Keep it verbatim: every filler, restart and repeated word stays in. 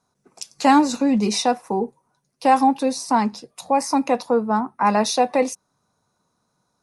quinze rue des Chaffaulds, quarante-cinq, trois cent quatre-vingts à La Chapelle-Saint-Jean